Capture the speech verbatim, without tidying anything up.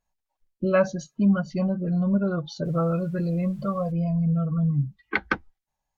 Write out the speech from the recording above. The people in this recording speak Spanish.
Las estimaciones del número de observadores del evento varían enormemente.